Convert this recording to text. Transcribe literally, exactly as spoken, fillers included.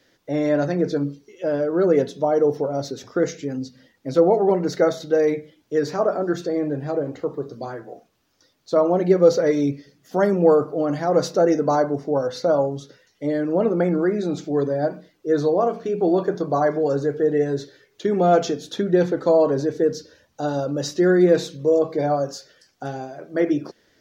And I think it's uh, really it's vital for us as Christians. And so what we're going to discuss today is how to understand and how to interpret the Bible. So I want to give us a framework on how to study the Bible for ourselves. And one of the main reasons for that is a lot of people look at the Bible as if it is too much, it's too difficult, as if it's a mysterious book, how it's uh, maybe